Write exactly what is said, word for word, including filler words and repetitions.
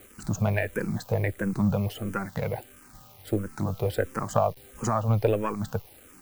menetelmistä ja niiden tuntemus on tärkeää suunnittelutyössä, että osaa, osaa suunnitella valmista